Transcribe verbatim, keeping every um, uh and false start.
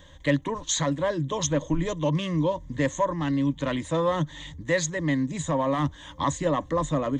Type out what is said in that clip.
que el Tour saldrá el dos de julio, domingo, de forma neutralizada desde Mendizabala hacia la Plaza de la Virgen